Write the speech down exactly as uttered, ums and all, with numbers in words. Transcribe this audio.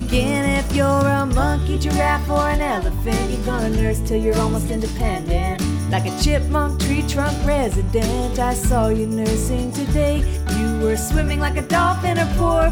Again, if you're a monkey, giraffe, or an elephant, you're gonna nurse till you're almost independent. Like a chipmunk, tree trunk resident, I saw you nursing today. You were swimming like a dolphin or poor